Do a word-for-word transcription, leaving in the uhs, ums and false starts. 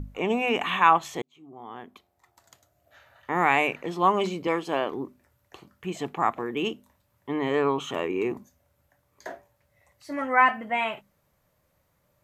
any house that you want. Alright, as long as you, there's a piece of property, and it'll show you. Someone robbed the bank.